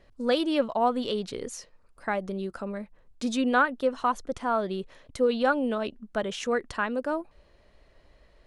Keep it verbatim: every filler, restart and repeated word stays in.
"Lady of all the ages," cried the newcomer, "did you not give hospitality to a young knight but a short time ago?"